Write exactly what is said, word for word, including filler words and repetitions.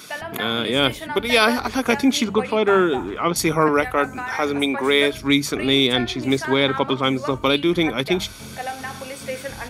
Uh, yeah, but yeah, like I think she's a good fighter. Obviously, her record hasn't been great recently, and she's missed weight a couple of times and stuff. But I do think I think she